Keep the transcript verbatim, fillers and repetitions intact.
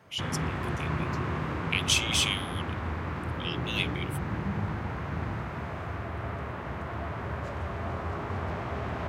She's containment. And she showed Old Million Beautiful.